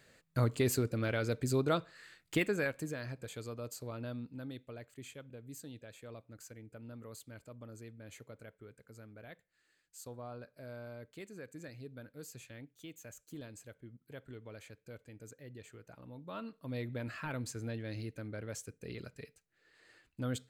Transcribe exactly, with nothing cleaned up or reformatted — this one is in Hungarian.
ahogy készültem erre az epizódra. kétezer-tizenhetes az adat, szóval nem, nem épp a legfrissebb, de viszonyítási alapnak szerintem nem rossz, mert abban az évben sokat repültek az emberek. Szóval kétezer-tizenhétben összesen kétszázkilenc repül, repülőbaleset történt az Egyesült Államokban, amelyekben háromszáznegyvenhét ember vesztette életét. Na most